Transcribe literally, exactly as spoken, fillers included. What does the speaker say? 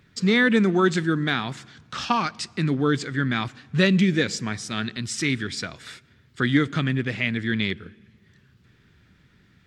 snared in the words of your mouth, caught in the words of your mouth, then do this, my son, and save yourself, for you have come into the hand of your neighbor.